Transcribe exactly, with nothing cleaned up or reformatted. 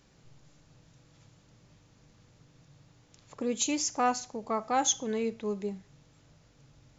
включи сказку какашку на ютубе